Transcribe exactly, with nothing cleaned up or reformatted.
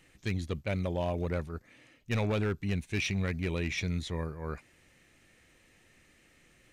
things to bend the law, whatever, you know, whether it be in fishing regulations or, or